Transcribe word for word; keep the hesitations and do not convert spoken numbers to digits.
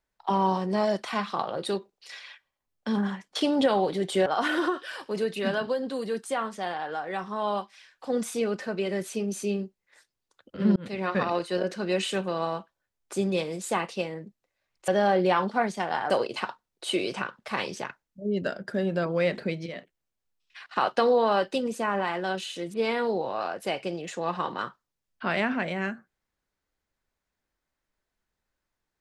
哦，那太好了，就嗯，听着我就觉得我就觉得温度就降下来了，然后空气又特别地清新。嗯，嗯，非常好，对。我觉得特别适合今年夏天，觉得凉快儿下来走一趟，去一趟，看一下。可以的可以的，我也推荐。好，等我定下来了时间，我再跟你说好吗？好呀好呀。